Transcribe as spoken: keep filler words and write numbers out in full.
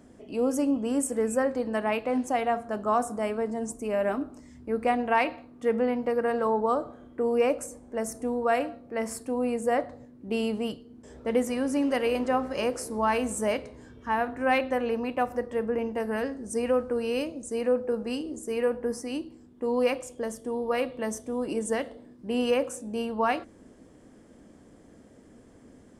Using these result in the right hand side of the Gauss divergence theorem, you can write triple integral over two x plus two y plus two z dv. That is, using the range of x, y, z, I have to write the limit of the triple integral zero to a, zero to b, zero to c, two x plus two y plus two z dx dy.